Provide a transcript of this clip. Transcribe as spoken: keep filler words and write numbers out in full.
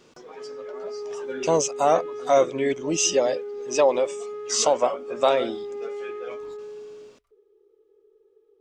quinze A avenue Louis Siret, zéro neuf, cent vingt Varilhes